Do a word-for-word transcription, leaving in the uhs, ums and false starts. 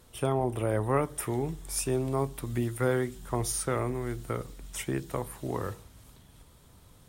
Camel driver, too, seemed not to be very concerned with the threat of war.